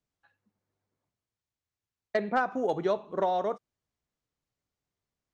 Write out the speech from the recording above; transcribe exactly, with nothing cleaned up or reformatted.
เป็นภาพผู้อพยพรอรถ